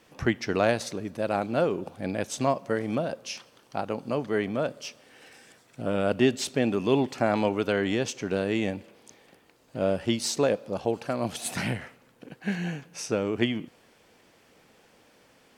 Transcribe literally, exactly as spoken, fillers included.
preacher lastly that I know, and that's not very much. I don't know very much. Uh, I did spend a little time over there yesterday, and uh, he slept the whole time I was there. So he